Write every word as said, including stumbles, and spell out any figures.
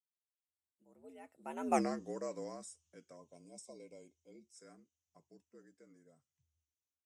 Burbuilak banan-banan gora doaz eta gainazalera heltzean apurtu egiten dira.